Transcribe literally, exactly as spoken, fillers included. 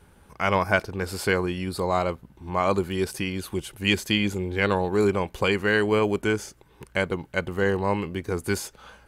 I don't have to necessarily use a lot of my other V S Ts, which V S Ts in general really don't play very well with this at the at the very moment, because this